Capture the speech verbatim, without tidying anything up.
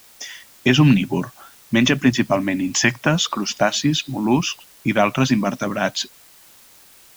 És omnívor: menja principalment insectes, crustacis, mol·luscs i d'altres invertebrats.